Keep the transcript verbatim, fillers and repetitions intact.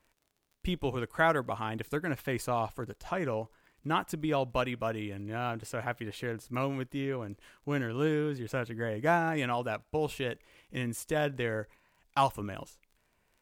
people who the crowd are behind, if they're going to face off for the title, not to be all buddy-buddy and, oh, I'm just so happy to share this moment with you, and win or lose, you're such a great guy, and all that bullshit. And instead, they're alpha males.